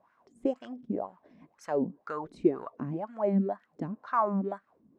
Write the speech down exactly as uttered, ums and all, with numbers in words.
Thank you. So go to I am whim dot com